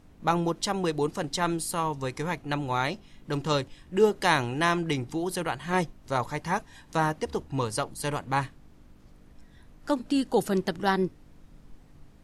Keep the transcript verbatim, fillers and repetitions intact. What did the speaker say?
bằng một trăm mười bốn phần trăm so với kế hoạch năm ngoái, đồng thời đưa cảng Nam Đình Vũ giai đoạn hai vào khai thác và tiếp tục mở rộng giai đoạn ba. Công ty cổ phần tập đoàn